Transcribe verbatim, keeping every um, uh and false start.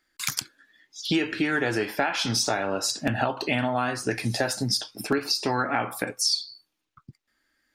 He appeared as a fashion stylist and helped analyze the contestants' thrift store outfits.